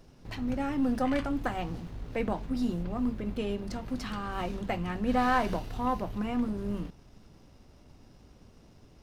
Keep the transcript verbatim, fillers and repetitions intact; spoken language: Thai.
ทำไม่ได้มึงก็ไม่ต้องแต่งไปบอกผู้หญิงว่ามึงเป็นเกย์มึงชอบผู้ชายมึงแต่งงานไม่ได้บอกพ่อบอกแม่มึง